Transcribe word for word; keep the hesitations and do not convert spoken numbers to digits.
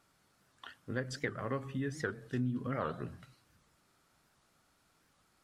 Let's get out of here, said the new arrival.